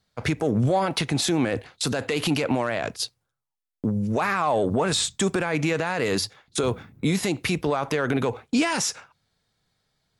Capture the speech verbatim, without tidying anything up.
People want to consume it so that they can get more ads. Wow, what a stupid idea that is. So you think people out there are going to go, yes,